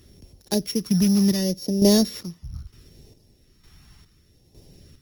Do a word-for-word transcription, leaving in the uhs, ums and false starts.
А что, тебе не нравится мясо?